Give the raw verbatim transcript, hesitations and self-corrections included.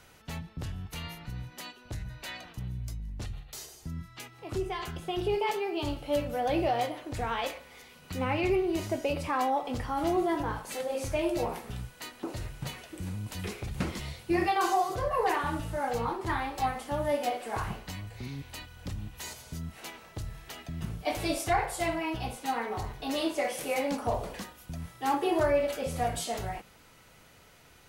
If you think you got your guinea pig really good, dried, now you're going to use the big towel and cuddle them up so they stay warm. You're going to hold them around for a long time or until they get dry. If they start shivering, it's normal. It means they're scared and cold. Don't be worried if they start shivering.